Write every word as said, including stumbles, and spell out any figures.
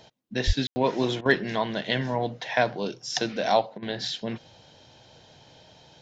"This is what was written on the emerald tablet," said the alchemist when